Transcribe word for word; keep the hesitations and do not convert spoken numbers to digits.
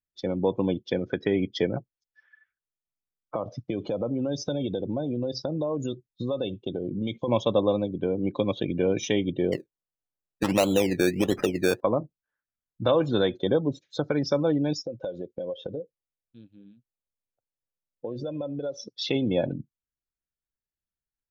gideceğimi, Bodrum'a gideceğimi, Fethiye'ye gideceğimi. Artık diyor ki adam Yunanistan'a giderim ben. Yunanistan daha ucuza denk geliyor. Mikonos adalarına gidiyor, Mikonos'a gidiyor, şey gidiyor. Bilmem ne gidiyor, Girit'e gidiyor falan. Daha ucuza denk geliyor. Bu sefer insanlar Yunanistan'ı tercih etmeye başladı. Hı hı. O yüzden ben biraz şeyim yani.